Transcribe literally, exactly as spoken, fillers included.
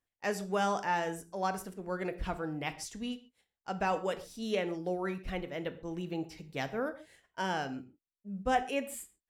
as well as a lot of stuff that we're going to cover next week about what he and Lori kind of end up believing together. Um, but it's